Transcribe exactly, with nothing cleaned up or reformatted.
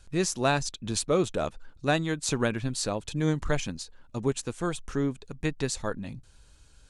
This last disposed of, Lanyard surrendered himself to new impressions, of which the first proved a bit disheartening.